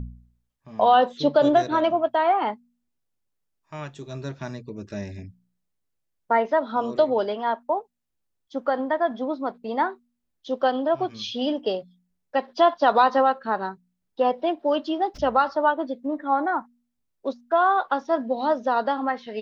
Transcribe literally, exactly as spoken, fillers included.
हाँ, और सूप चुकंदर वगैरह। खाने को बताया है। हाँ, चुकंदर खाने को बताए हैं। भाई साहब हम और तो बोलेंगे आपको, चुकंदर का जूस मत पीना, चुकंदर को हम्म। छील के कच्चा चबा चबा खाना। कहते हैं कोई चीज ना चबा चबा के जितनी खाओ ना, उसका असर बहुत ज्यादा हमारे शरीर